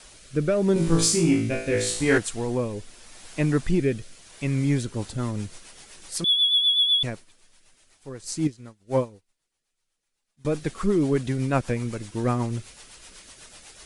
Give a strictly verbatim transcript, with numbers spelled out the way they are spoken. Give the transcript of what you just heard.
The bellman perceived that their spirits were low, and repeated, in musical tone, some kept for a season of woe. But the crew would do nothing but groan.